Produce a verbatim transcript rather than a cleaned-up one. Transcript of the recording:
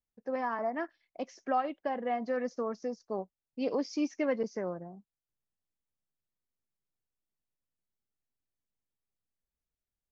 तुम्हें आ रहा है ना, एक्सप्लॉइट कर रहे हैं जो रिसोर्सेज को, ये उस चीज की वजह से हो रहा है।